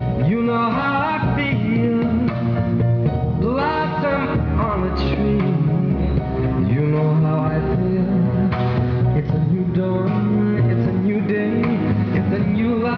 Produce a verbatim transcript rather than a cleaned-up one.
You know how I feel, blossom on a tree. You know how I feel. It's a new dawn, it's a new day, it's a new life.